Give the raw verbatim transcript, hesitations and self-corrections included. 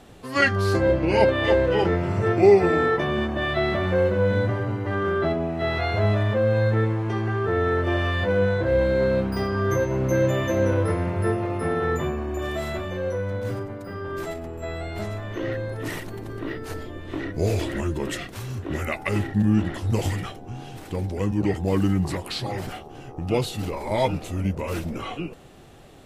Six. Oh mein Gott, meine altmüden Knochen. Dann wollen wir doch mal in den Sack schauen, was wir da haben für die beiden.